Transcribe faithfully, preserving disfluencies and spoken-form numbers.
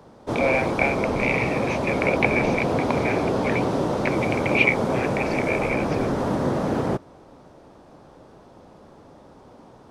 دارن برنامه استمرار تحصیل میکنن، علوم، تکنولوژی، مهندسی و ریاضی.